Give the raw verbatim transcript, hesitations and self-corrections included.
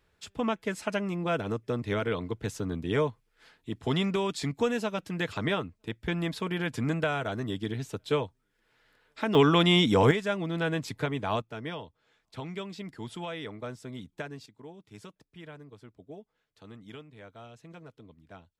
슈퍼마켓 사장님과 나눴던 대화를 언급했었는데요. 이 본인도 증권회사 같은 데 가면 대표님 소리를 듣는다라는 얘기를 했었죠. 한 언론이 여 회장 운운하는 직함이 나왔다며 정경심 교수와의 연관성이 있다는 식으로 대서특필하는 것을 보고 저는 이런 대화가 생각났던 겁니다.